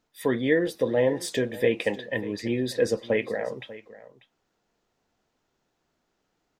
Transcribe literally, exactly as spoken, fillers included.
For years the land stood vacant and was used as a playground.